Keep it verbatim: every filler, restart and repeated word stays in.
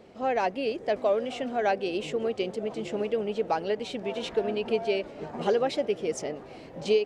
হওয়ার আগে, তার করোনেশন হওয়ার আগে এই সময়টা ইন্টারমিডিয়েট সময়টা উনি যে বাংলাদেশের ব্রিটিশ কমিউনিটিকে যে ভালোবাসা দেখিয়েছেন, যে